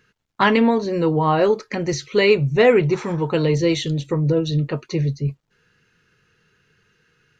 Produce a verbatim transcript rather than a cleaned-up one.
Animals in the wild can display very different vocalizations from those in captivity.